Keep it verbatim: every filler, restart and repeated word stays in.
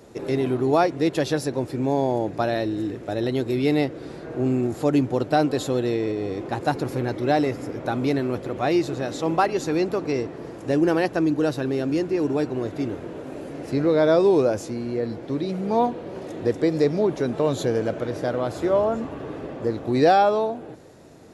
En el Uruguay, de hecho ayer se confirmó para el, para el año que viene un foro importante sobre catástrofes naturales también en nuestro país. O sea, son varios eventos que de alguna manera están vinculados al medio ambiente y a Uruguay como destino. Sin lugar a dudas, y el turismo depende mucho entonces de la preservación, del cuidado